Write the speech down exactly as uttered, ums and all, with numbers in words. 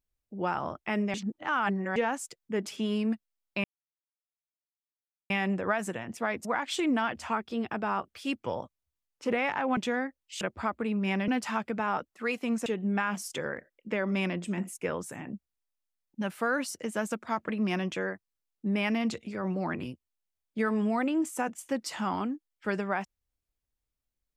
well. And there's not just the team and, and the residents, right? We're actually not talking about people. Today, I want to show a property manager to talk about three things that should master their management skills in. The first is, as a property manager, manage your morning. Your morning sets the tone for the rest